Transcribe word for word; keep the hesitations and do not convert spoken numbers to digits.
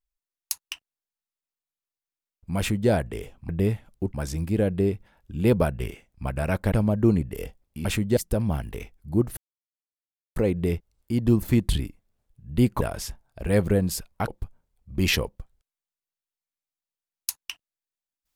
Mashujaa Day, Day, Mazingira Day, Labor Day, Madaraka Tamaduni Day, Mashujaa Monday, Good Friday, Idul Fitri, Deacons, Reverends, Bishop.